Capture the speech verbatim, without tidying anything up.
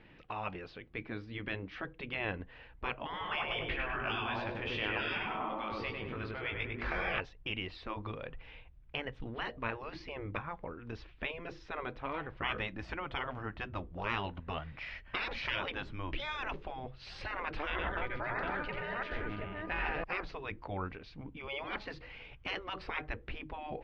obvious, because you've been tricked again. But only the pure aficionado will go seeking for this movie because it is so good. And it's led by Lucien Bauer, this famous cinematographer. Right, the, the cinematographer who did The Wild Bunch. Absolutely this movie. Beautiful cinematography for a documentary. Uh, absolutely gorgeous. You, when you watch this, it looks like the people